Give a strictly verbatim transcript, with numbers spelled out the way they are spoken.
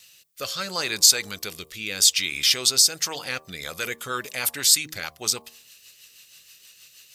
The highlighted segment of the P S G shows a central apnea that occurred after C PAP was applied.